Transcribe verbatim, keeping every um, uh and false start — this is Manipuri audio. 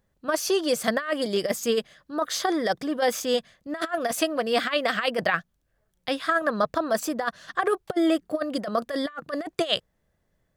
ꯃꯁꯤꯒꯤ ꯁꯅꯥꯒꯤ ꯂꯤꯛ ꯑꯁꯤ ꯃꯛꯁꯜꯂꯛꯂꯤꯕ ꯑꯁꯤ ꯅꯍꯥꯛꯅ ꯑꯁꯦꯡꯕꯅꯤ ꯍꯥꯏꯅ ꯍꯥꯏꯒꯗ꯭ꯔꯥ? ꯑꯩꯍꯥꯛꯅ ꯃꯐꯝ ꯑꯁꯤꯗ ꯑꯔꯨꯞꯄ ꯂꯤꯛ ꯀꯣꯟꯒꯤꯗꯃꯛꯇ ꯂꯥꯛꯄ ꯅꯠꯇꯦ!